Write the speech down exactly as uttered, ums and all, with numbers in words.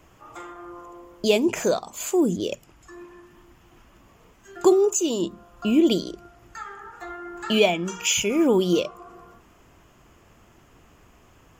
言可复也。恭敬于礼，远耻辱也。